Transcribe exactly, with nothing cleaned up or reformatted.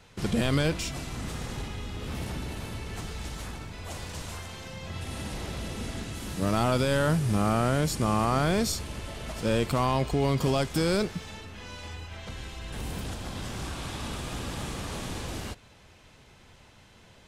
The damage. Run out of there. Nice, nice. Stay calm, cool, and collected.